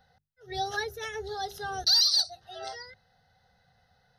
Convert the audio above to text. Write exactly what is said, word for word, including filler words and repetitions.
I didn't realize that until I saw the anchor.